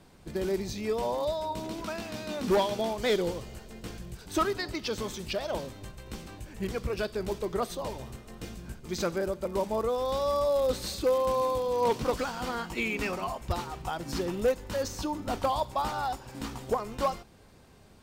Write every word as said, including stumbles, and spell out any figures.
televisione, l'uomo nero. Sorridente, sono sincero, il mio progetto è molto grosso. Vi salverò dall'uomo rosso. Proclama in Europa barzellette sulla topa quando